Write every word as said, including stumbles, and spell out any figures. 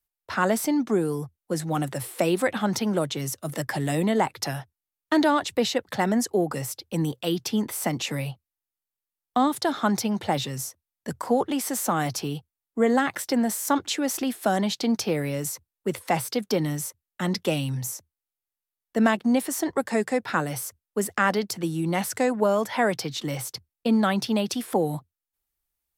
Palace in Brühl was one of the favourite hunting lodges of the Cologne Elector and Archbishop Clemens August in the eighteenth century. After hunting pleasures, the courtly society relaxed in the sumptuously furnished interiors with festive dinners and games. The magnificent Rococo Palace was added to the UNESCO World Heritage List in nineteen eighty-four